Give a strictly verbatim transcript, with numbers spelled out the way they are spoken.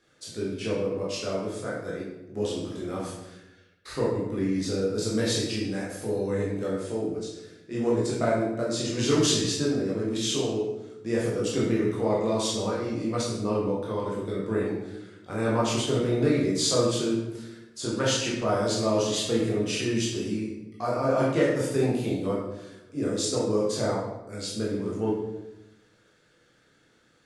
to do the job at Rochdale. The fact that it wasn't good enough probably is a, there's a message in that for him going forwards. He wanted to balance his resources, didn't he? I mean, we saw the effort that was going to be required last night. He, he must have known what Cardiff were going to bring and how much was going to be needed. So to to rest your players, largely speaking, on Tuesday, I, I, I get the thinking. I, you know, it's not worked out as many would have wanted.